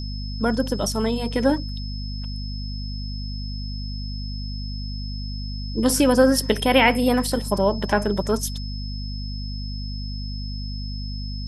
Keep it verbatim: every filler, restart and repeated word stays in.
برضو بتبقى صينية كده. بصي، بطاطس بالكاري عادي، هي نفس الخطوات بتاعة البطاطس.